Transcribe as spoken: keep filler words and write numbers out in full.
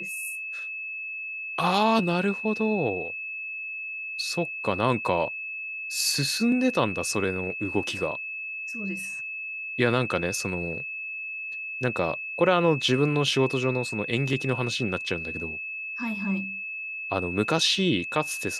です。ああ、なるほど。そっか、なんか、進んでたんだ、それの動きが。そうです。いや、なんかね、その、なんか、これはあの、自分の仕事上のその演劇の話になっちゃうんだけど、はいはい。あの、昔、かつて